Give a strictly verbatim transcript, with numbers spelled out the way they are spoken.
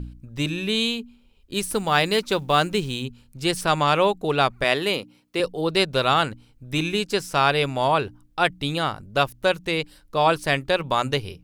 दिल्ली इस मायने च बंद ही जे समारोह् कोला पैह्‌लें ते ओह्‌दे दुरान दिल्ली च सारे मॉल, हट्टियां, दफ्तर ते कॉल सेंटर बंद हे।